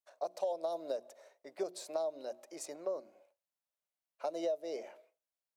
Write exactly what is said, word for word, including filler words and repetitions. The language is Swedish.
Att ta namnet, Guds namnet i sin mun. Han är Javé.